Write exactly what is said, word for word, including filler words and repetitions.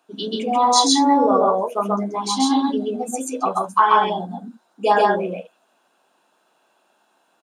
International Law from the National University of Ireland, Galway.